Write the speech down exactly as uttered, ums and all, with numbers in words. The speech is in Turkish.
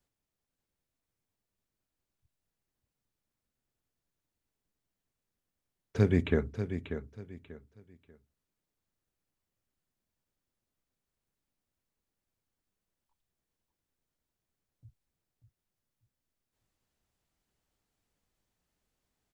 Tabii ki, tabii ki, tabii ki, tabii ki.